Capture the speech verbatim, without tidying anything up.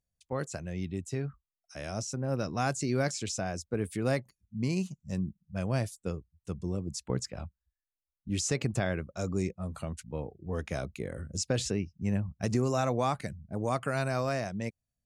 sports. I know you do too. I also know that lots of you exercise, but if you're like me and my wife, the, the beloved sports gal, you're sick and tired of ugly, uncomfortable workout gear, especially, you know, I do a lot of walking. I walk around L A. I make